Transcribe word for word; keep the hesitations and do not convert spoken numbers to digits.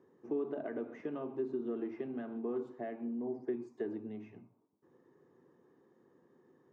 For the adoption of this resolution, members had no fixed designation.